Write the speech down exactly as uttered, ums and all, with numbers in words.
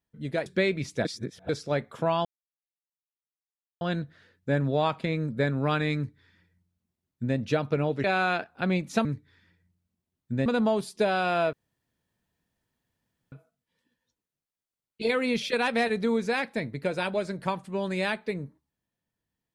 You got baby steps. It's just like crawling, then walking, then running, and then jumping over. Uh, I mean, some, and then some of the most uh, scariest shit I've had to do is acting, because I wasn't comfortable in the acting